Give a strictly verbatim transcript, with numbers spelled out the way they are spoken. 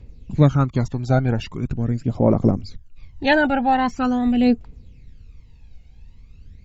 va hamkasbim Zamira Shukur e'tiboringizga havola qilamiz. Yana bir bor assalomu alaykum.